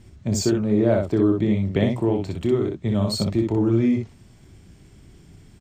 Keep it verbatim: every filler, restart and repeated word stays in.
And certainly, yeah, if they were being bankrolled to do it, you know, some people really